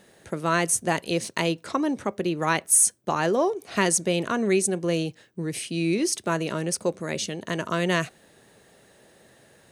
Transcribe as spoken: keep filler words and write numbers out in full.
provides that if a common property rights bylaw has been unreasonably refused by the owners' corporation and an owner